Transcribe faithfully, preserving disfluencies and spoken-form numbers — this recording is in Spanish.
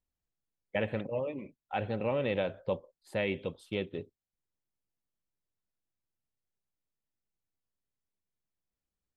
Y Arjen Robben, Arjen Robben era top seis top siete.